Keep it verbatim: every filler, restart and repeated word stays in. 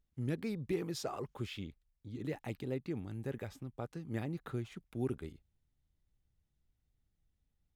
مےٚ گٔیۍ بے مثال خوشی ییٚلہ اکہ لٹہ مندر گژھنہٕ پتہٕ میانہ خٲہشہ پورٕ گٔیہ۔